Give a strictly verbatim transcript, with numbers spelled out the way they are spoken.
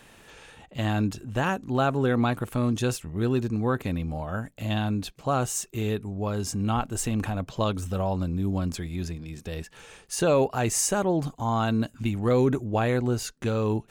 And that lavalier microphone just really didn't work anymore. And plus, it was not the same kind of plugs that all the new ones are using these days. So I settled on the Rode Wireless Go